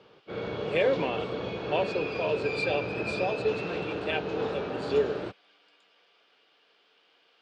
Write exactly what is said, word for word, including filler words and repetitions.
Hermon also calls itself the sausage-making capital of Missouri.